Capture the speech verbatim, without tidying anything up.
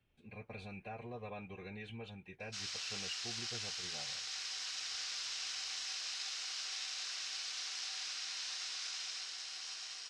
representar-la davant d'organismes, entitats i persones públiques o privades.